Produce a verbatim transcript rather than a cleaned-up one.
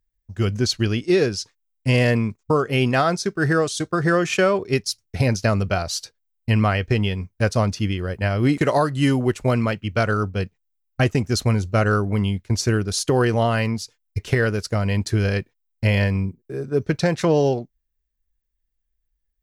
good this really is. And for a non-superhero superhero show, it's hands down the best, in my opinion, that's on T V right now. We could argue which one might be better, but I think this one is better when you consider the storylines, the care that's gone into it, and the potential